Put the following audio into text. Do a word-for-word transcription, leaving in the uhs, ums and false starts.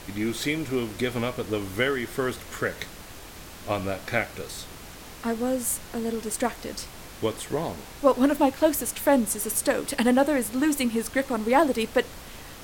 You seem to have given up at the very first prick on that cactus. I was a little distracted. What's wrong? Well, one of my closest friends is a stoat, and another is losing his grip on reality, but